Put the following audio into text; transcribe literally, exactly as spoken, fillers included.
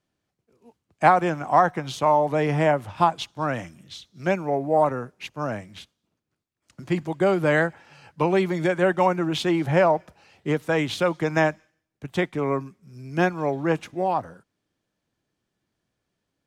Out in Arkansas, they have hot springs, mineral water springs. And people go there believing that they're going to receive help if they soak in that particular mineral-rich water.